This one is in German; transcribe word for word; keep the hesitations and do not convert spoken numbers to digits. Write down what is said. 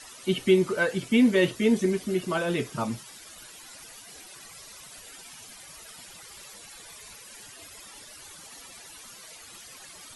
Ich bin, äh, ich bin, wer ich bin. Sie müssen mich mal erlebt haben.